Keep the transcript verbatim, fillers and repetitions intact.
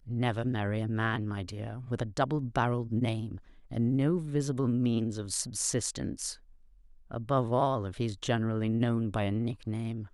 Never marry a man, my dear, with a double-barreled name and no visible means of subsistence. Above all, if he's generally known by a nickname.